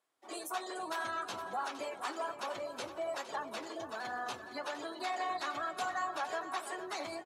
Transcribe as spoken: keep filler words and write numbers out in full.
நீ சொல்லுமா வாண்டே அல்வா போலே எங்கே அத்தான் சொல்லுமா எவனும் ஏறலாமா போடா வகம் பசந்து